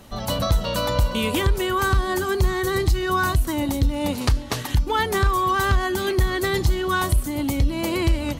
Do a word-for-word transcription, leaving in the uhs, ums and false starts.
Yemi waluna nanji waselele, mwana waluna nanji waselele,